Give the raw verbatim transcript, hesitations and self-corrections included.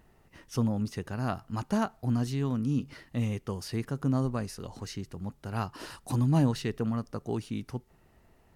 そのお店からまた同じように、えーと、正確なアドバイスが欲しいと思ったら、この前教えてもらったコーヒーとっ